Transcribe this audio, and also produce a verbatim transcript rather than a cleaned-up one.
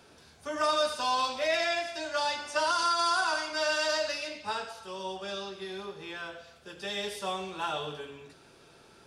For our song is the right time, early in Padstow will you hear the day song loud and